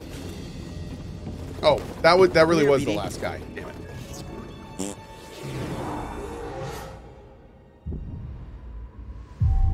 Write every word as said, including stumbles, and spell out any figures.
Oh, that was that really was the last guy. Damn it.